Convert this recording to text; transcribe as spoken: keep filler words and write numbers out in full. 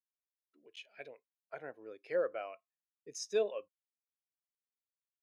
which I don't I don't ever really care about, it's still a